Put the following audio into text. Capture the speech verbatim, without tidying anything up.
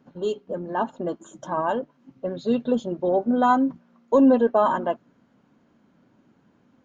liegt im Lafnitztal im südlichen Burgenland unmittelbar an der